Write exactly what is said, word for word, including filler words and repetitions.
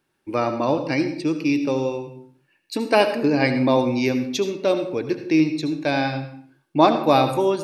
và máu Thánh Chúa Kitô, chúng ta cử hành mầu nhiệm trung tâm của đức tin chúng ta, món quà vô